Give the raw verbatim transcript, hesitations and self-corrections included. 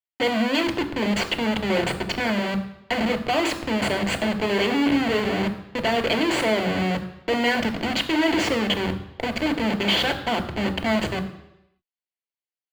then leave the prince turn towards the town, and the false princess and the lady-in-waiting, without any ceremony, were mounted each behind a soldier, until they were shut up in the castle.